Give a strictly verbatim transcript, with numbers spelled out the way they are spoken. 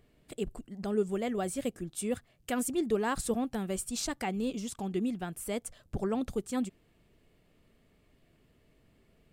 Et dans le volet loisirs et culture, quinze mille dollars seront investis chaque année jusqu'en deux mille vingt-sept pour l'entretien du